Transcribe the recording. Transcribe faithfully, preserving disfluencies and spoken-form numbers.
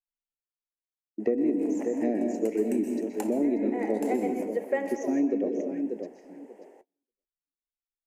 Daniel's hands were released long enough for him to sign the document.